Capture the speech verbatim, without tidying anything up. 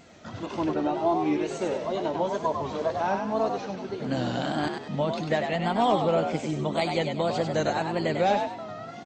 میخونه به مقام میرسه آیا نماز با حضور قلب مرادشون بوده؟ نه، مطلق نماز برای کسی مقید باشد در اول وقت